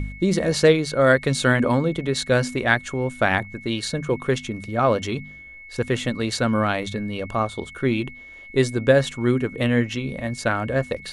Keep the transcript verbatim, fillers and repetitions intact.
These essays are concerned only to discuss the actual fact that the central Christian theology, sufficiently summarized in the Apostles' Creed, is the best root of energy and sound ethics.